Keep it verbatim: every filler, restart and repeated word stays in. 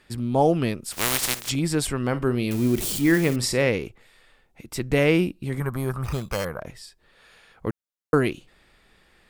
moments where we say, Jesus, remember me, and we would hear him say, hey, today you're going to be with me in paradise. Or worry,